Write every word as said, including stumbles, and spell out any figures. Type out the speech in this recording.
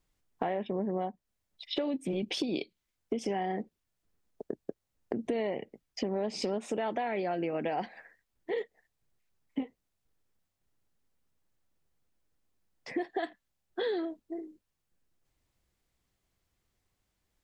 还有什么什么收集癖，就喜欢对什么什么塑料袋儿也要留着。